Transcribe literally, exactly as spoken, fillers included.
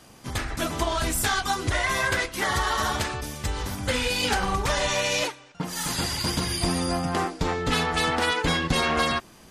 The Voice of America, V O A.